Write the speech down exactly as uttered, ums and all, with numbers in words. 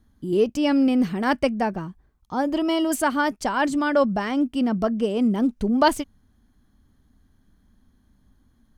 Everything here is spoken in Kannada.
ಎ.ಟಿ.ಎಂ.ನಿಂದ್ ಹಣ ತೆಗ್ದಾಗ ಅದ್ರ್ ಮೇಲೂ ಸಹ ಚಾರ್ಜ್ ಮಾಡೋ ಬ್ಯಾಂಕಿನ ಬಗ್ಗೆ ನಂಗ್ ತುಂಬಾ ಸಿಟ್.